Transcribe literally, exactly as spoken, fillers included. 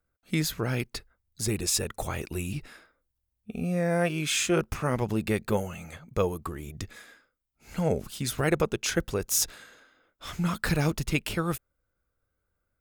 He's right, Zeta said quietly. Yeah, you should probably get going, Bo agreed. No, he's right about the triplets. I'm not cut out to take care of